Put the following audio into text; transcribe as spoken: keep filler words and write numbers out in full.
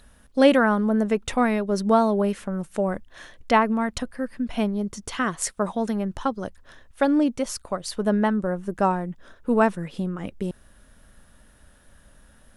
Later on, when the Victoria was well away from the fort, Dagmar took her companion to task for holding in public friendly discourse with a member of the guard, whoever he might be.